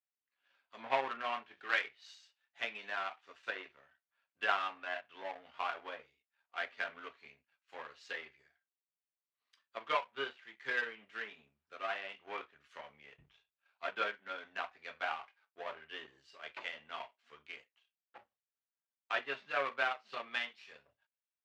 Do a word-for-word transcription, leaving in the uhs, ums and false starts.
I'm holding on to grace, hanging out for favor. Down that long highway, I come looking for a savior. I've got this recurring dream that I ain't woken from yet. I don't know nothing about what it is I cannot forget. I just know about some mansion